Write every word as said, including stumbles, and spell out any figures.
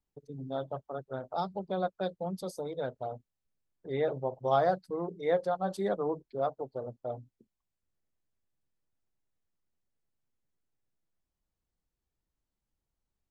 तीन हजार का फर्क रहता है। आपको क्या लगता है कौन सा सही रहता है? एयर, वाया थ्रू एयर जाना चाहिए, रोड क्या, आपको क्या लगता है?